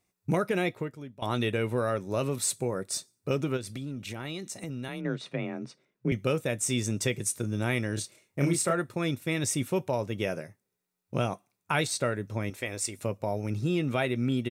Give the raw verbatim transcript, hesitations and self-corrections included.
Mark and I quickly bonded over our love of sports, both of us being Giants and Niners fans. We both had season tickets to the Niners, and we started playing fantasy football together. Well, I started playing fantasy football when he invited me to